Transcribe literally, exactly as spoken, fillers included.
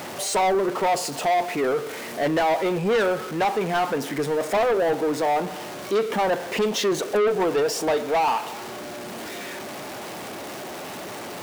solid across the top here. And now in here, nothing happens because when the firewall goes on, it kind of pinches over this like that.